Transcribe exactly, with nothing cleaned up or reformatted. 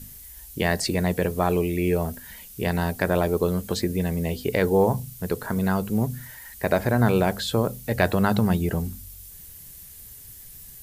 για, έτσι, για να υπερβάλλω λίγο, για να καταλάβει ο κόσμος πόση δύναμη έχει. Εγώ, με το coming out μου, κατάφερα να αλλάξω εκατό άτομα γύρω μου.